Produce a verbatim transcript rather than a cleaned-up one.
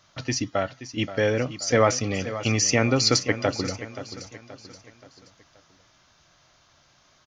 participar y Pedro se va sin él, iniciando su espectáculo.